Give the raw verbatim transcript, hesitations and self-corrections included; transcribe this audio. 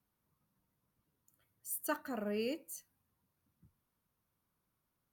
استقريت.